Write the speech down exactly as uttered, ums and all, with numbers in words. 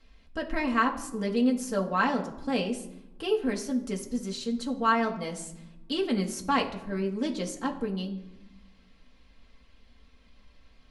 But perhaps living in so wild a place gave her some disposition to wildness, even in spite of her religious upbringing.